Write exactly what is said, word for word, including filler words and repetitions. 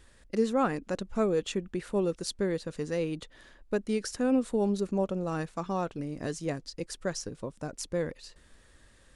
It is right that a poet should be full of the spirit of his age, but the external forms of modern life are hardly, as yet, expressive of that spirit.